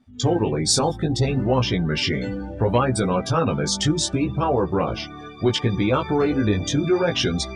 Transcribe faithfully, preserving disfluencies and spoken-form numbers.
Totally self-contained washing machine provides an autonomous two-speed power brush, which can be operated in two directions